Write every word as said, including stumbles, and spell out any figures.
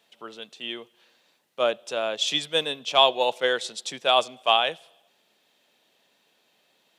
to present to you. But uh, she's been in child welfare since two thousand five.